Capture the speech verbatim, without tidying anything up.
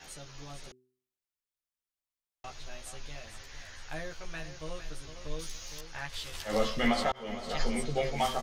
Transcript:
So if you want to watch nice again, I recommend both because both action. Eu gosto de comer macarrão, macarrão muito bom com macarrão.